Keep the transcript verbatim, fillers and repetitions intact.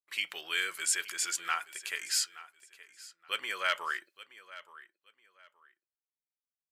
people live as if this is not the case. Let me elaborate. Let me elaborate. Let me elaborate.